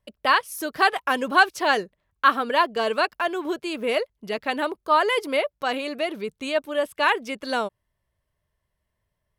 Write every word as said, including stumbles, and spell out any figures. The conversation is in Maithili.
एकटा सुखद अनुभव छल आ हमरा गर्वक अनुभूति भेल जखन हम कॉलेजमे पहिल बेर वित्तीय पुरस्कार जीतलहुँ।